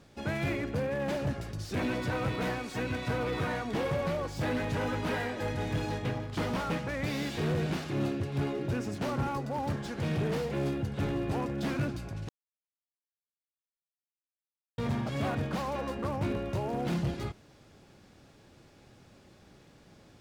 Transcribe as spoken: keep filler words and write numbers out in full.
Baby, send a telegram, send a telegram, whoa, send a telegram to my baby. This is what I want you to do. Want you to. I tried to call her on the phone.